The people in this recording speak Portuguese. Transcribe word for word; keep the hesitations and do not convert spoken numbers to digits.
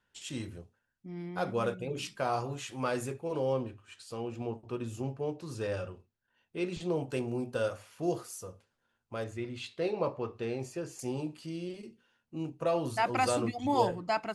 combustível. Agora tem os Hum, carros mais econômicos, que são os motores um ponto zero. Eles não têm muita força, mas eles têm uma potência assim que para dá para usar no subir o morro? dia. Dá para